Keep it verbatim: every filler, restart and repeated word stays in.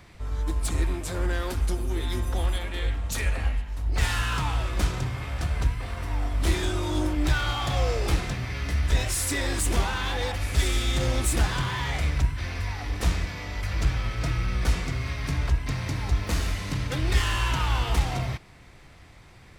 It didn't turn out the way you wanted it, did it? Now you know this is what it feels like. Now